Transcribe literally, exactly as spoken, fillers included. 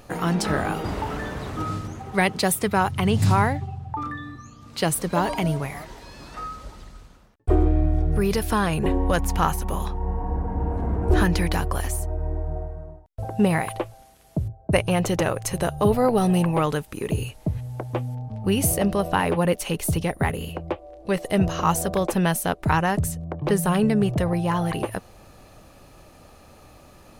on Turo. Rent just about any car, just about anywhere. Redefine what's possible. Hunter Douglas. Merit. The antidote to the overwhelming world of beauty. We simplify what it takes to get ready with impossible to mess up products designed to meet the reality of